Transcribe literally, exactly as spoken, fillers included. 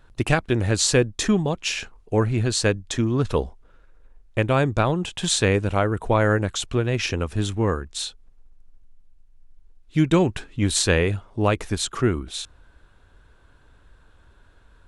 The captain has said too much, or he has said too little, and I am bound to say that I require an explanation of his words. You don't, you say, like this cruise.